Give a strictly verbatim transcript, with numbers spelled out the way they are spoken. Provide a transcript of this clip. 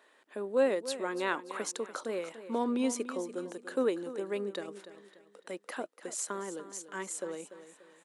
Her words rang out crystal clear, more musical than the cooing of the ringdove, but they cut this silence icily.